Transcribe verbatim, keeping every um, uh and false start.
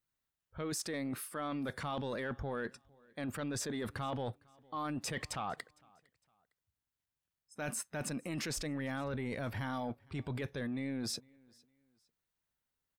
posting from the Kabul airport and from the city of Kabul on TikTok. So that's that's an interesting reality of how people get their news.